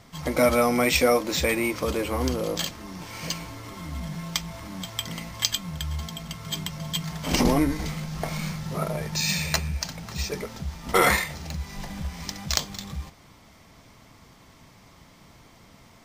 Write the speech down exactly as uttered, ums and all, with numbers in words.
I got it on my shelf, the C D for this one, so this one, right, second.